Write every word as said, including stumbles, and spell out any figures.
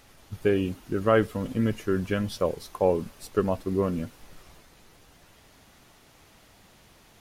They derive from immature germ cells called spermatogonia.